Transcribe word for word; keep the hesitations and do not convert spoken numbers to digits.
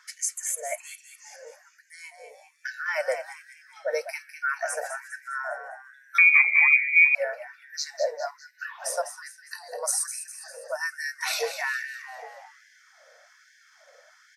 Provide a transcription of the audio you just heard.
تستثنائية حالة، ولكن مع الأسف نجد أنه المصمم المصري، وهذا تحية